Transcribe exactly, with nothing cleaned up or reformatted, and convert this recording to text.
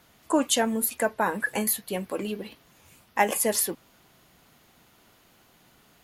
Escucha música punk en su tiempo libre, al ser su